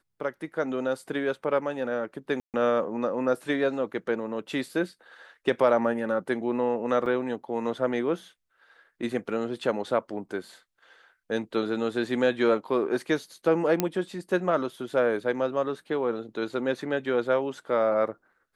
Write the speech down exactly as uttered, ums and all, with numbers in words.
practicando unas trivias para mañana que tengo una, una- unas trivias, no, que pena, unos chistes, que para mañana tengo uno, una reunión con unos amigos y siempre nos echamos apuntes. Entonces no sé si me ayuda. co- Es que están- hay muchos chistes malos, tú sabes, hay más malos que buenos. Entonces también si me ayudas a buscar